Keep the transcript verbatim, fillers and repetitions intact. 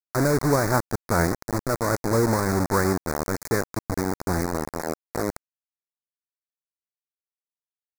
I know who I have to thank. Whenever I blow my own brains out, I get something to say.